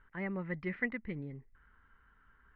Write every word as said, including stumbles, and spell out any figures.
I am of a different opinion.